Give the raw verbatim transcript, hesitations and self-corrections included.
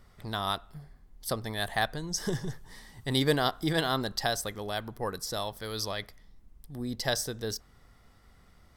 not something that happens. And even uh, even on the test, like the lab report itself, it was like, we tested this